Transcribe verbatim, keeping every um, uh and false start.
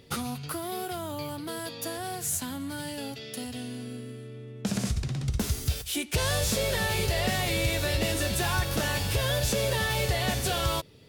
心はまたさまよってる。悲観しないで